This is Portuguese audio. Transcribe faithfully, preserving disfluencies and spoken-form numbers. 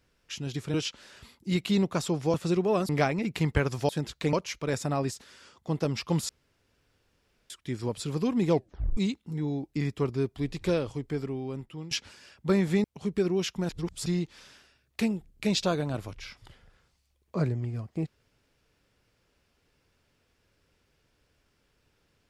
nas diferentes. E aqui no caso houve votos fazer o balanço. Quem ganha e quem perde votos entre quem votos. Para essa análise contamos como executivo do Observador, Miguel e o editor de política, Rui Pedro Antunes. Bem-vindo. Rui Pedro, hoje começa a e quem, quem está a ganhar votos? Olha, Miguel, quem